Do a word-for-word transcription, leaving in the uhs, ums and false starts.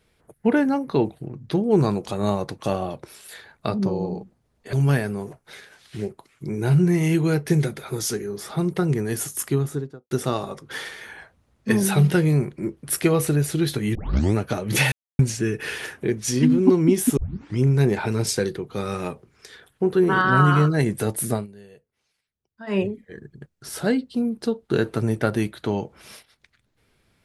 これなんかこうどうなのかなとか、あうん。と、いやお前あの、もう何年英語やってんだって話だけど、三単元の S 付け忘れちゃってさ、とかえ、三うん。単元付け忘れする人いるの中みたいな感じで、え自分のミスをみんなに話したりとか、本当に何気あない雑談で、あ、はえい。ー最近ちょっとやったネタでいくと、